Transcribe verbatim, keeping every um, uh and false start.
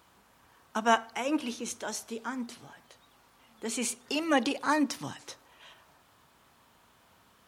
Aber eigentlich ist das die Antwort. Das ist immer die Antwort.